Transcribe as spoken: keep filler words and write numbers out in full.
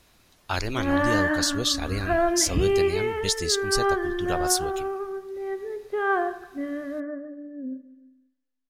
Harreman handia daukazue sarean zaudetenean beste hizkuntza eta kultura batzuekin.